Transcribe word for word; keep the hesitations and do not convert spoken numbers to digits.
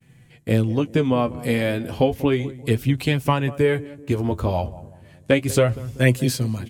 and look them up. And hopefully, if you can't find it there, give them a call. Thank you, sir. Thank you so much.